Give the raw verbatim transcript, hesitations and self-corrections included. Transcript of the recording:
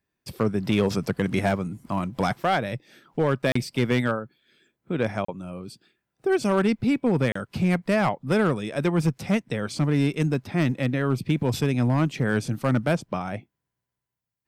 for the deals that they're going to be having on Black Friday or Thanksgiving or who the hell knows. There's already people there camped out. Literally, there was a tent there, somebody in the tent, and there was people sitting in lawn chairs in front of Best Buy.